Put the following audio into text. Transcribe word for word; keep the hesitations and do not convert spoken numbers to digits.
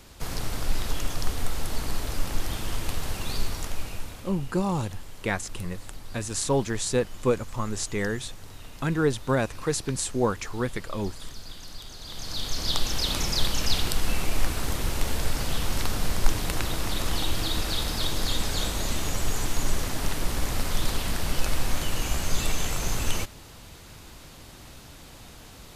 "Oh God!" gasped Kenneth, as the soldier set foot upon the stairs. Under his breath, Crispin swore a terrific oath.